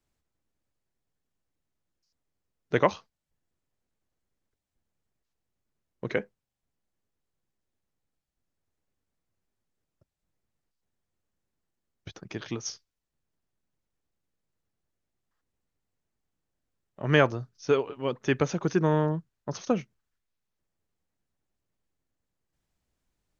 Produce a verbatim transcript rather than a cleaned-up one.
D'accord? Ok. Putain, quelle classe. Oh merde. C'est- ouais, T'es passé à côté d'un un sauvetage?